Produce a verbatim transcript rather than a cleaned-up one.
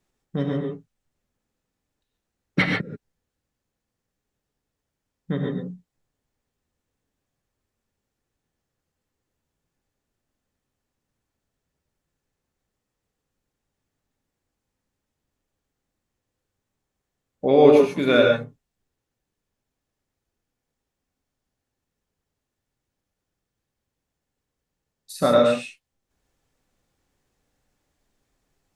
Hı hı. Hı hı. Oo, çok güzel. Sarar.